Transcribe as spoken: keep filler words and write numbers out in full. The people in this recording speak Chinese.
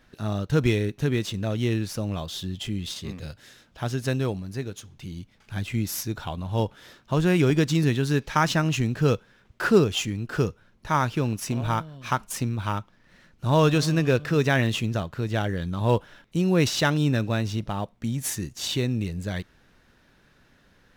呃，特别特别请到叶日松老师去写的，嗯、他是针对我们这个主题来去思考，然后，好所以有一个精髓就是他乡寻客，客寻客，他向亲哈，哈亲哈。然后就是那个客家人寻找客家人，然后因为乡音的关系，把彼此牵连在。